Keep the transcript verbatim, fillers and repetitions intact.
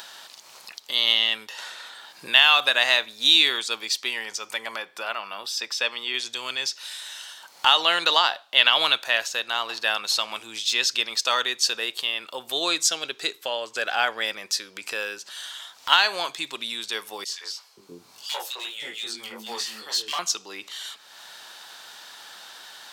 And now that I have years of experience, I think I'm at, I don't know, six, seven years of doing this, I learned a lot. And I want to pass that knowledge down to someone who's just getting started so they can avoid some of the pitfalls that I ran into, because I want people to use their voices. Hopefully you're using your voice responsibly.